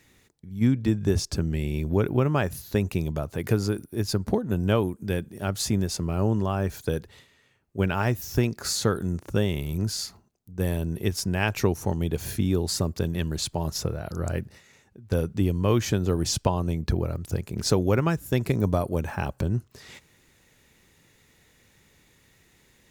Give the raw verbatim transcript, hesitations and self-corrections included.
you did this to me. What what am I thinking about that? Because it, it's important to note that I've seen this in my own life, that when I think certain things, then it's natural for me to feel something in response to that, right? The the emotions are responding to what I'm thinking. So what am I thinking about what happened?